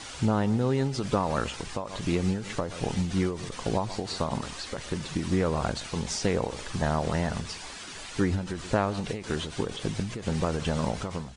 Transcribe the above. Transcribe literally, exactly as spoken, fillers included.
Nine millions of dollars were thought to be a mere trifle in view of the colossal sum expected to be realized from the sale of canal lands, three hundred thousand acres of which had been given by the general government.